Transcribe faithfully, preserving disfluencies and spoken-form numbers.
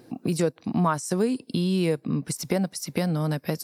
идет массовый, и постепенно-постепенно он опять